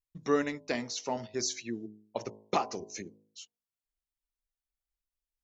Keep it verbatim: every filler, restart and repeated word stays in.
burning tanks from his view of the battlefield.